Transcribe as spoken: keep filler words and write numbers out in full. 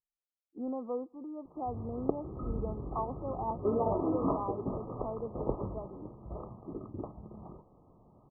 University of Tasmania students also asked about their lives as part of their studies.